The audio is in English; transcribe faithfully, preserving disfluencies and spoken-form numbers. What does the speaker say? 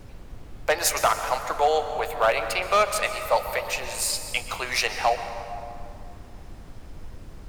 Bendis was not comfortable with writing team books, and he felt Finch's inclusion helped